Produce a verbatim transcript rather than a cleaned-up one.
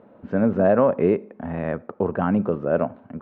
funzione zero e eh, organico zero.